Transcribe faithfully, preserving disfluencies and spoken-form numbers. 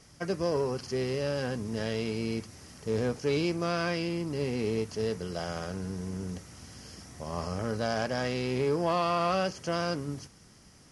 De booteenheid, to free my native land, for that I was trans